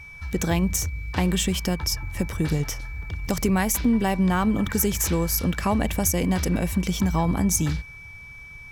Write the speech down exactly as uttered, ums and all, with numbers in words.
bedrängt, eingeschüchtert, verprügelt. Doch die meisten bleiben namen- und gesichtslos und kaum etwas erinnert im öffentlichen Raum an sie.